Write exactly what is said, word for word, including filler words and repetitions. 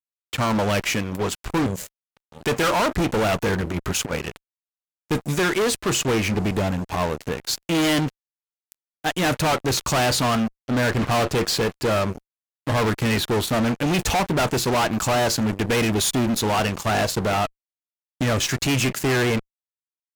term election was proof that there are people out there to be persuaded, that there is persuasion to be done in politics. And you know, I've taught this class on American politics at um, the Harvard Kennedy School of Thumb, and, and we've talked about this a lot in class, and we've debated with students a lot in class about, you know, strategic theory. And